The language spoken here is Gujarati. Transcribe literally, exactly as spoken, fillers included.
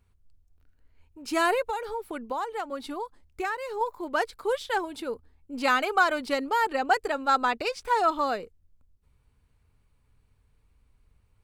જ્યારે પણ હું ફૂટબોલ રમું છું, ત્યારે હું ખૂબ જ ખુશ રહું છું, જાણે મારો જન્મ આ રમત રમવા માટે જ થયો હોય.